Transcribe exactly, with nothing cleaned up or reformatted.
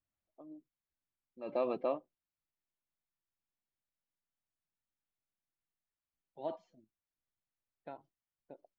अम, बताओ बताओ। बहुत सन- का, का,